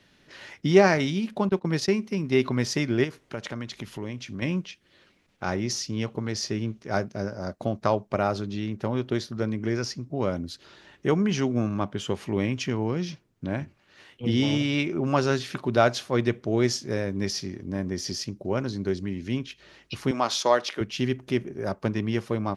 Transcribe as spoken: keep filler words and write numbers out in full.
E aí, quando eu comecei a entender e comecei a ler praticamente que fluentemente, aí sim eu comecei a, a- a contar o prazo de, então eu estou estudando inglês há cinco anos. Eu me julgo uma pessoa fluente hoje, né? Uhum. E uma das dificuldades foi depois, eh, nesse, né, nesses cinco anos, em dois mil e vinte, e foi uma sorte que eu tive, porque a pandemia foi uma